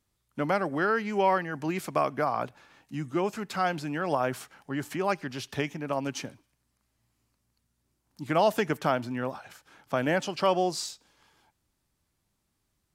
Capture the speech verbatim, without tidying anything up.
No matter where you are in your belief about God, you go through times in your life where you feel like you're just taking it on the chin. You can all think of times in your life. Financial troubles,